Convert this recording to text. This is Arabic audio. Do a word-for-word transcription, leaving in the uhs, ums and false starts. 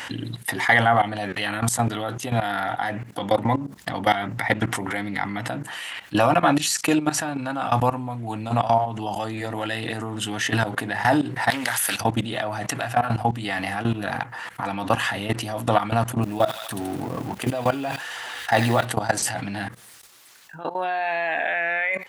في الحاجة اللي أنا بعملها دي. يعني أنا مثلا دلوقتي أنا قاعد ببرمج أو ب- بحب البروجرامينج عامة. لو أنا ما عنديش سكيل مثلا إن أنا أبرمج وإن أنا أقعد وأغير وألاقي ايرورز وأشيلها وكده، هل هنجح في الهوبي دي أو هتبقى فعلا هوبي؟ يعني هل على مدار حياتي هفضل أعملها طول الوقت و- وكده، ولا هاجي وقت وهزهق منها؟ هو آه، انت